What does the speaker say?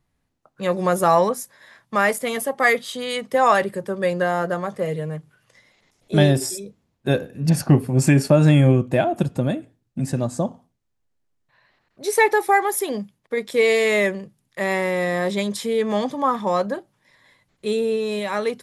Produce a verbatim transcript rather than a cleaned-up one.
em algumas aulas, mas tem essa parte teórica também da, da matéria, né? Mas, E eh, desculpa, vocês fazem o teatro também? Encenação? de certa forma, sim, porque é, a gente monta uma roda e a leitura